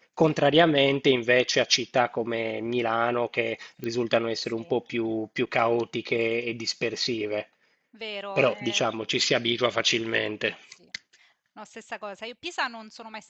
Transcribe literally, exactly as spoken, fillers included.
Contrariamente invece a città come Milano che risultano essere un Sì, po' più, più caotiche e dispersive, vero. però eh, diciamo ci si abitua facilmente. sì. No, stessa cosa. Io Pisa non sono mai